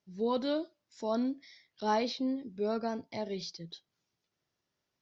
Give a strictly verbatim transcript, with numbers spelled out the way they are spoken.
wurde von reichen Bürgern errichtet.